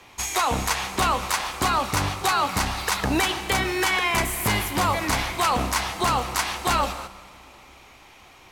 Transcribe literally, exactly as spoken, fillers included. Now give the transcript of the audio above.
Whoa, whoa, whoa, whoa. Make them masses. Whoa, whoa, whoa, whoa.